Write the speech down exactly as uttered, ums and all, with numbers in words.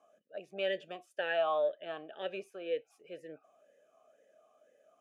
his management style, and obviously it's his